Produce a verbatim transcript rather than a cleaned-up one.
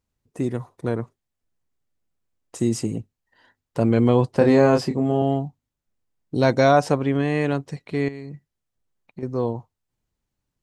tiro, claro. Sí, sí. También me gustaría así como la casa primero antes que, que todo.